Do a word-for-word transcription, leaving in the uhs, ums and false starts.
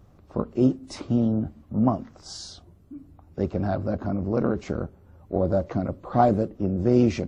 for eighteen months. They can have that kind of literature or that kind of private invasion